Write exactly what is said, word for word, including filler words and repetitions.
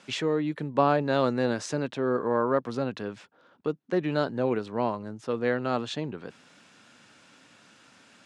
Sure, you can buy now and then a senator or a representative, but they do not know it is wrong, and so they are not ashamed of it.